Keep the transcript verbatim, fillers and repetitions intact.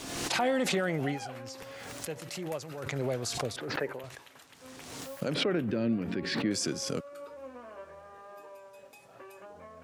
Tired of hearing reasons that the tea wasn't working the way it was supposed to. Let's take a look. I'm sort of done with excuses. So